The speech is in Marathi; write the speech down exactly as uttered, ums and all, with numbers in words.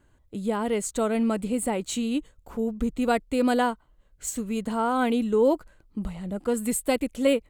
या रेस्टॉरंटमध्ये जायची खूप भीती वाटतेय मला. सुविधा आणि लोक भयानकच दिसतायत इथले.